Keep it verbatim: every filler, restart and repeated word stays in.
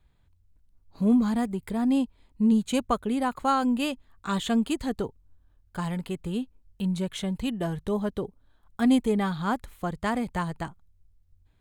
હું મારા દીકરાને નીચે પકડી રાખવા અંગે આશંકિત હતો કારણ કે તે ઇન્જેક્શનથી ડરતો હતો અને તેના હાથ ફરતા રહેતા હતા.